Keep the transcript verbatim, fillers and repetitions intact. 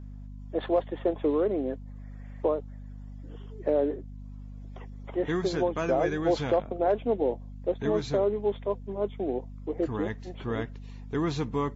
That's what's the sense of learning it. But uh, this there was is the most, a, by the way, there was stuff a, imaginable. That's the most valuable stuff imaginable. Go ahead, correct, Jim. correct. There was a book